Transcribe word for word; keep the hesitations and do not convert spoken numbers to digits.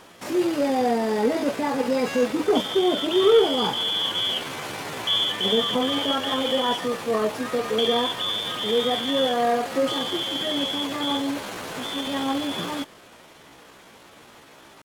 Si euh, le départ, eh bien, c'est du costaud, c'est du lourd. Et le premier temps d'arrêt de ratio pour Tito Greda. On les a vus euh, pêcher un tout petit peu, mais ils sont bien en ligne. Ils sont bien en ligne.